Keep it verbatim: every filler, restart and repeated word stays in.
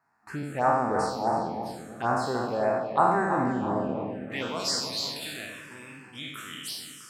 P. L. Respondent answered that under the new normal, there was also an increase